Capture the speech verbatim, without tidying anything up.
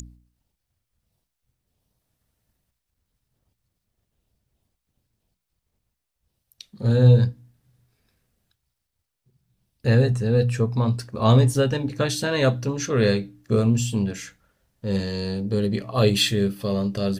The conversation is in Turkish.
Ee, evet evet çok mantıklı. Ahmet zaten birkaç tane yaptırmış oraya görmüşsündür. Ee, böyle bir ay ışığı falan tarzı